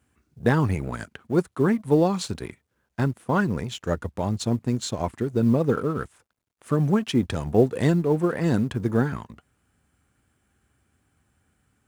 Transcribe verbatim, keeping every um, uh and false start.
Down he went with great velocity, and finally struck upon something softer than Mother Earth, from which he tumbled end over end to the ground.